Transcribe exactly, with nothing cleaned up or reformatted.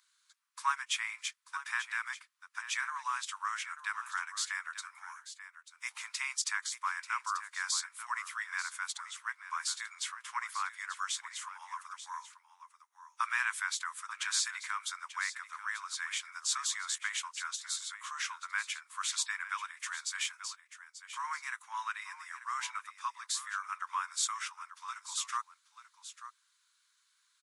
climate change, the pandemic, a generalized erosion of democratic standards, and more. It contains text by a number of guests and forty-three manifestos written by students from twenty-five universities from all over the world. A manifesto for the Just City comes in the wake of the realization that socio-spatial justice is a crucial dimension for sustainability transitions. Growing inequality and the erosion of the public sphere undermine the social and political struggle.